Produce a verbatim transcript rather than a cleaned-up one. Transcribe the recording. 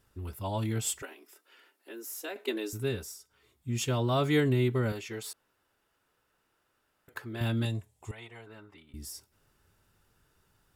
with all your strength. And second is this, you shall love your neighbor as yourself. Commandment greater than these.